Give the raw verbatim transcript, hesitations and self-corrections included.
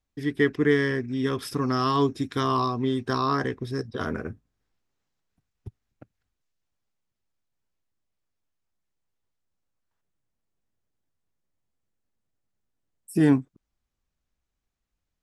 Certifiche pure di astronautica, militare, cose del genere. Sì.